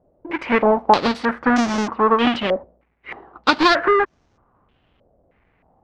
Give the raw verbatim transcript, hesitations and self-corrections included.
the table, what was just done, and through the window. Apart from the